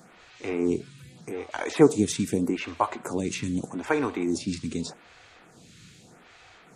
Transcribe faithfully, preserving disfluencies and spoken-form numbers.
uh, uh, Celtic F C Foundation bucket collection on the final day of the season against